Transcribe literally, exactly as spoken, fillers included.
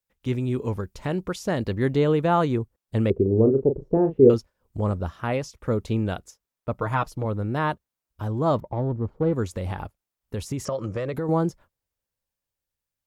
giving you over ten percent of your daily value and making wonderful pistachios one of the highest protein nuts. But perhaps more than that, I love all of the flavors they have. Their sea salt and vinegar ones